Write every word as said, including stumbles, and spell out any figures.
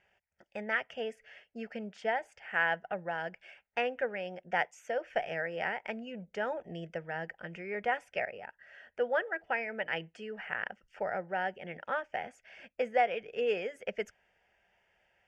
In that case, you can just have a rug anchoring that sofa area, and you don't need the rug under your desk area. The one requirement I do have for a rug in an office is that it is, if it's